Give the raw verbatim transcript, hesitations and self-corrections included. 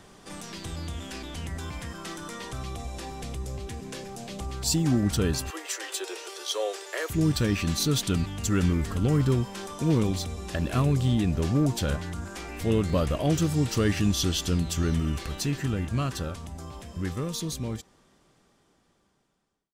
Seawater is pre-treated in the dissolved air flotation system to remove colloidal, oils, and algae in the water, followed by the ultrafiltration system to remove particulate matter, reverse osmosis.